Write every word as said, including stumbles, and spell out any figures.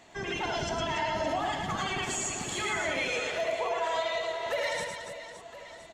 Because no matter what kind of security